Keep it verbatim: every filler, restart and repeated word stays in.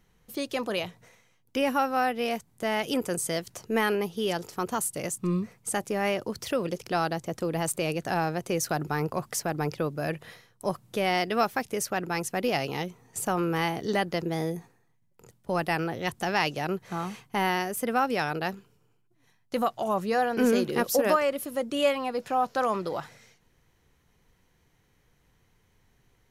Fiken på det? Det har varit eh, intensivt men helt fantastiskt. Mm. Så att jag är otroligt glad att jag tog det här steget över till Swedbank och Swedbank Robur. Och eh, det var faktiskt Swedbanks värderingar som eh, ledde mig på den rätta vägen. Ja. Eh, så det var avgörande. Det var avgörande mm, säger du. Absolut. Och vad är det för värderingar vi pratar om då?